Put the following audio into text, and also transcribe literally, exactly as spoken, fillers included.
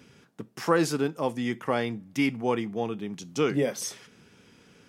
the president of the Ukraine did what he wanted him to do. Yes.